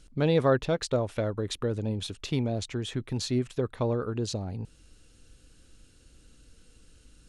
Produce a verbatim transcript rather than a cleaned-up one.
Many of our textile fabrics bear the names of tea masters who conceived their color or design.